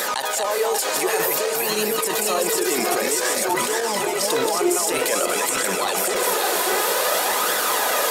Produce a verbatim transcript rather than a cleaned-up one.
At Tiles, you have a very limited time to impress, so don't waste one second of it.